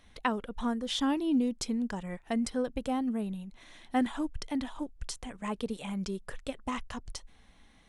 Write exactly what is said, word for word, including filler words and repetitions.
out upon the shiny new tin gutter until it began raining, and hoped and hoped that Raggedy Andy could get back up t